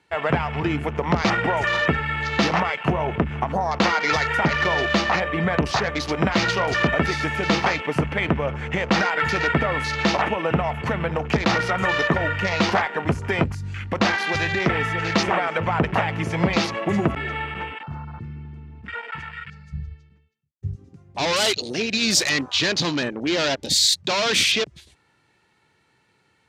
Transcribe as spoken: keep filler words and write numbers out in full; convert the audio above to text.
It out and leave with the mic broke. Your micro, I'm hard body like Tycho. Heavy metal Chevys with nitro. Addicted to the vapors of paper. Hypnotic to the thirst. I'm pulling off criminal capers. I know the cocaine crackery stinks, but that's what it is. Surrounded by the khakis and minks. We move. All right, ladies and gentlemen, we are at the Starship